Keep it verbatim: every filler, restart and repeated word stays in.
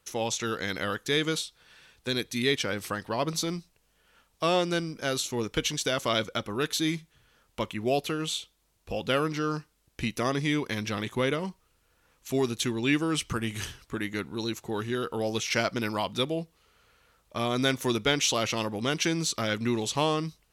Foster and Eric Davis. Then at D H, I have Frank Robinson. Uh, and then as for the pitching staff, I have Epa Rixey, Bucky Walters, Paul Derringer, Pete Donahue, and Johnny Cueto. For the two relievers, pretty pretty good relief corps here, Aroldis Chapman and Rob Dibble. Uh, and then for the bench slash honorable mentions, I have Noodles Hahn,